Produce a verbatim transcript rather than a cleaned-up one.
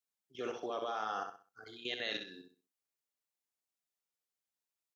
yo lo jugaba ahí en el...